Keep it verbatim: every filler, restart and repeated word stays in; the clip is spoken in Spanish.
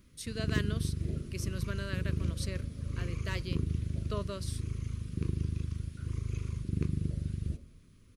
ciudadanos que se nos van a dar a conocer a detalle todos